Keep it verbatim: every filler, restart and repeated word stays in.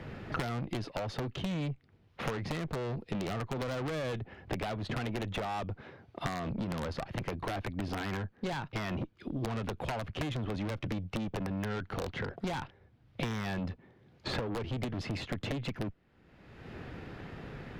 Background is also key. For example, in the article that I read, the guy was trying to get a job, um, you know, as I think a graphic designer. Yeah. And he, one of the qualifications was you have to be deep in the nerd culture. Yeah. And so what he did was he strategically